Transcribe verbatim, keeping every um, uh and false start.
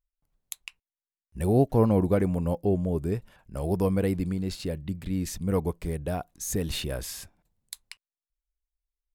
Nĩ gũgũkorwo na ũrugarĩ mũno ũmũthĩ na ũgũthomera ithimi-inĩ cia degrees mĩrongo kenda Celsius.